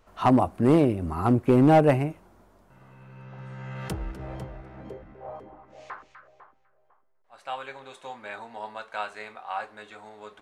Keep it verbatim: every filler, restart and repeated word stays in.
हम अपने इमाम के ना रहें। अस्सलाम वालेकुम दोस्तों, मैं हूं मोहम्मद काज़िम। आज मैं जो हूं वो